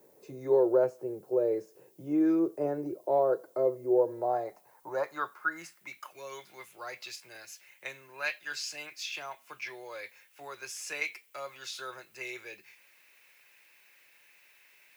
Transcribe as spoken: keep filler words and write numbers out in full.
to your resting place, you and the ark of your might. Let your priest be clothed with righteousness, and let your saints shout for joy for the sake of your servant David.